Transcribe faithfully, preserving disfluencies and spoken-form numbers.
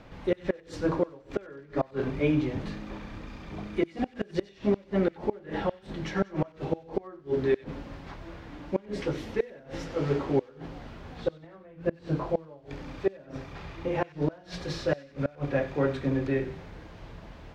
if it's the chordal third, he calls it an agent, it's in a position within the chord that helps determine what the whole chord will do. When it's the fifth of the chord, so now make this the chordal fifth, it has less to say about what that chord's going to do.